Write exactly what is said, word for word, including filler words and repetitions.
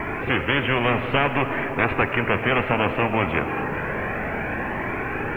Vídeo lançado nesta quinta-feira. Saudação, bom dia.